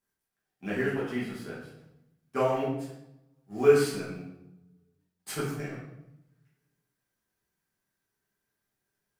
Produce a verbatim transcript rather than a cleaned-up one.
Now here's what Jesus says. Don't listen to them.